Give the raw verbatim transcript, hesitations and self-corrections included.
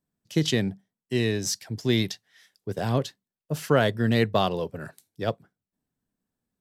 kitchen is complete without a frag grenade bottle opener. Yep.